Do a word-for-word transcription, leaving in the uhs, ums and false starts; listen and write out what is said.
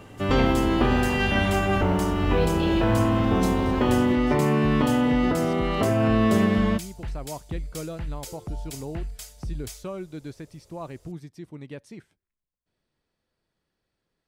Pour savoir quelle colonne l'emporte sur l'autre, si le solde de cette histoire est positif ou négatif.